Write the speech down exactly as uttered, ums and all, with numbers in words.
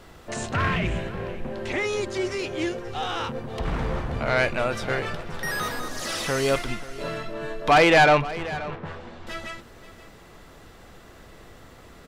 Alright, now let's hurry. Let's hurry up and bite at him.